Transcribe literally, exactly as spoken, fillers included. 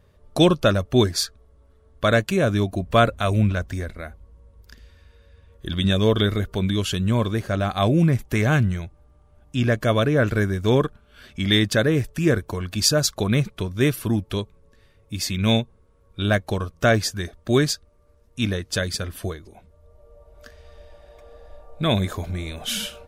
Córtala, pues, ¿para qué ha de ocupar aún la tierra? El viñador le respondió: Señor, déjala aún este año, y la cavaré alrededor, y le echaré estiércol, quizás con esto dé fruto, y si no, la cortáis después y la echáis al fuego. No, hijos míos,